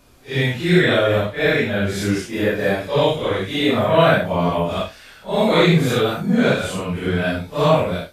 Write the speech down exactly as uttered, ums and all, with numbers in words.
Kirjailijan perinnöllisyystieteen tohtori Tiina Raevaaralta. Onko ihmisellä myötäsyntyinen tarve